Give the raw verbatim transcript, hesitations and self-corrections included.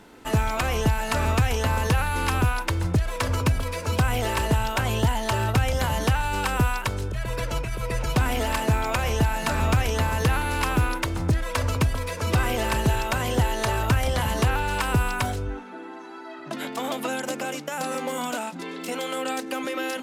Ojos verdes, carita de mora, tiene un huracán mi mente.